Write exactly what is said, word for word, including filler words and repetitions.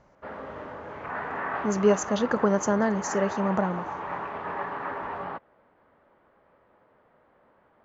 сбер скажи какой национальности рахим абрамов